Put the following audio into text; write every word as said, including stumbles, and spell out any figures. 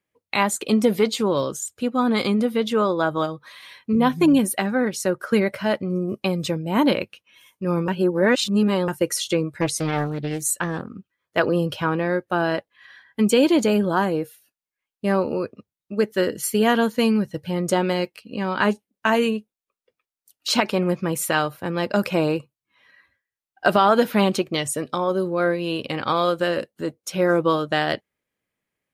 ask individuals, people on an individual level, nothing mm-hmm. is ever so clear cut and, and dramatic. Normally, we're enough extreme personalities um, that we encounter, but in day-to-day life, you know, w- with the Seattle thing, with the pandemic, you know, I I check in with myself. I'm like, okay, of all the franticness and all the worry and all the the terrible that